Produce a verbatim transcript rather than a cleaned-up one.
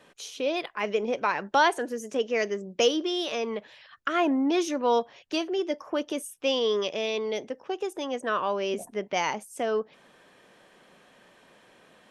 shit. I've been hit by a bus. I'm supposed to take care of this baby and I'm miserable. Give me the quickest thing. And the quickest thing is not always yeah. the best. So